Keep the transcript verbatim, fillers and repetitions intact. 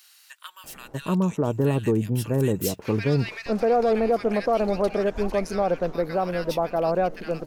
Am aflat de la doi dintre elevii absolvenți. În perioada imediat următoare mă voi pregăti în continuare pentru examenul de bacalaureat și pentru